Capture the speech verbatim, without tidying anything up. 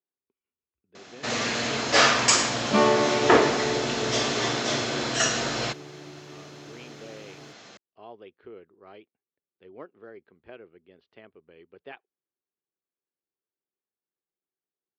Green Bay, all they could, right? They weren't very competitive against Tampa Bay, but that